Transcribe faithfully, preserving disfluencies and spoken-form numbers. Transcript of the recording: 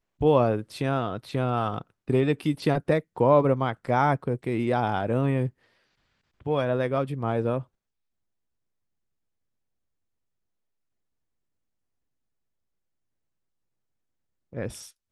Pô, tinha, tinha trilha que tinha até cobra, macaco que- e a aranha. Pô, era legal demais, ó. É,